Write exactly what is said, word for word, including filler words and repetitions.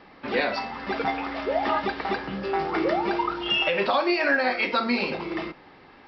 Yes. If it's on the internet, it's a meme.